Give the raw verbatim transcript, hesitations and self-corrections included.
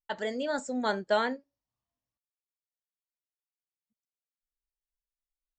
Aprendimos un montón.